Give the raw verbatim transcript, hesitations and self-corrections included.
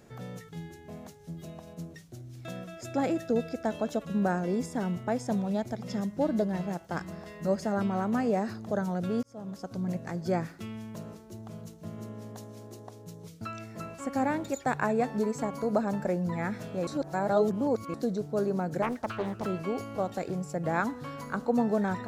Setelah itu kita kocok kembali sampai semuanya tercampur dengan rata. Gak usah lama-lama ya, kurang lebih selama satu menit aja. Sekarang kita ayak jadi satu bahan keringnya, yaitu taruh tujuh puluh lima gram tepung terigu protein sedang. Aku menggunakan